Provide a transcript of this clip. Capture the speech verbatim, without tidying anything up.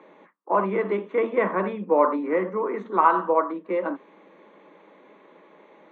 और ये देखिए ये हरी बॉडी है जो इस लाल बॉडी के अंदर